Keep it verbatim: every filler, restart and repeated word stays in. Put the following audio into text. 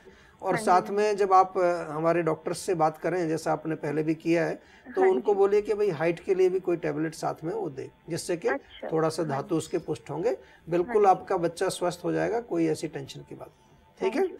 और साथ में जब आप हमारे डॉक्टर्स से बात करें, जैसा आपने पहले भी किया है, तो उनको बोलिए कि भाई हाइट के लिए भी कोई टैबलेट साथ में वो दे, जिससे कि अच्छा। थोड़ा सा धातु उसके पुष्ट होंगे। बिल्कुल आपका बच्चा स्वस्थ हो जाएगा, कोई ऐसी टेंशन की बात नहीं। ठीक है।